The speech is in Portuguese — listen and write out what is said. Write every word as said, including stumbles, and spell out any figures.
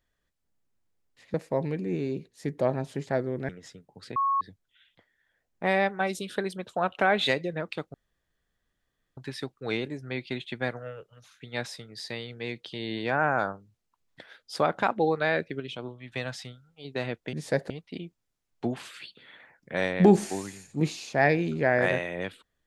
Dessa forma ele se torna assustador, né? Sim, sim, com certeza. É, mas infelizmente foi uma tragédia, né? O que aconteceu com eles, meio que eles tiveram um, um fim assim, sem meio que, ah, só acabou, né? Tipo, eles estavam vivendo assim e de repente, De certa. puf, é, Buf, foi, vixe, aí já era. é,